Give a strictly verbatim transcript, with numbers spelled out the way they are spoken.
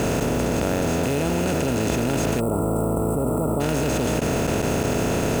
Era una transición áspera, ser capaz de sostener